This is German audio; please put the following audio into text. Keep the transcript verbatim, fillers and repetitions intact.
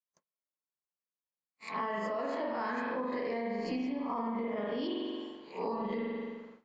Als solcher beanspruchte er die Titel Honorary und